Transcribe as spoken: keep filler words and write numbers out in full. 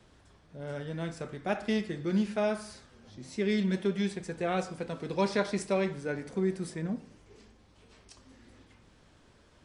Euh, il y en a un qui s'appelait Patrick, avec Boniface, chez Cyril, Méthodius, et cetera. Si vous faites un peu de recherche historique, vous allez trouver tous ces noms.